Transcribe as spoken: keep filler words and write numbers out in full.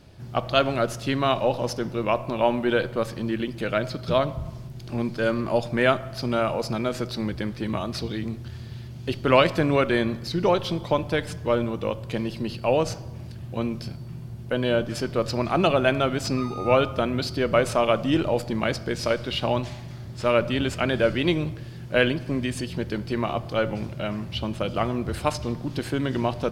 Abtreibung als Thema auch aus dem privaten Raum wieder etwas in die Linke reinzutragen und ähm, auch mehr zu einer Auseinandersetzung mit dem Thema anzuregen. Ich beleuchte nur den süddeutschen Kontext, weil nur dort kenne ich mich aus. Und wenn ihr die Situation anderer Länder wissen wollt, dann müsst ihr bei Sarah Diehl auf die MySpace-Seite schauen. Sarah Diehl ist eine der wenigen äh, Linken, die sich mit dem Thema Abtreibung ähm, schon seit langem befasst und gute Filme gemacht hat.